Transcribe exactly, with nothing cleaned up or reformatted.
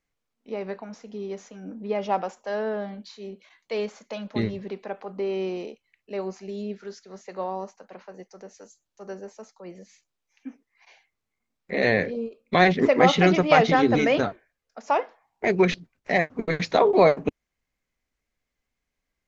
E aí vai conseguir, assim, viajar bastante, ter esse tempo E, livre para poder ler os livros que você gosta, para fazer todas essas, todas essas coisas. é, E mas, você mas gosta tirando de essa parte viajar de ler, também? tá? Só? É, gost, é, gostar eu gosto.